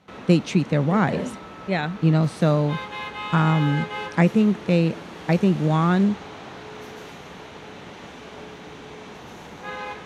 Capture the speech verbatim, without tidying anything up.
they treat their wives. Yeah. You know, so um, I think they, I think Juan